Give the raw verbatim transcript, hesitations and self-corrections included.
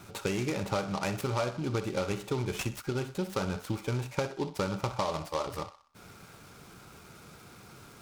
Verträge enthalten Einzelheiten über die Errichtung des Schiedsgerichtes, seine Zuständigkeit und seine Verfahrensweise.